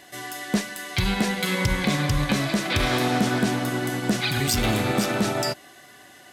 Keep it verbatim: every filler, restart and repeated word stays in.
Musique.